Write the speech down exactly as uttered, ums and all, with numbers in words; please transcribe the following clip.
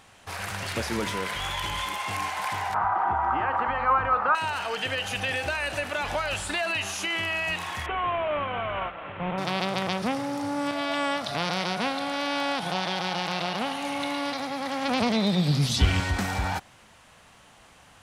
Спасибо большое. Я тебе говорю да, у тебя четыре да, и ты проходишь следующий тур.